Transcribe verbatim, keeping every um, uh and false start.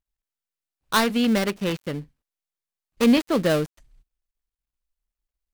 I V medication. Initial dose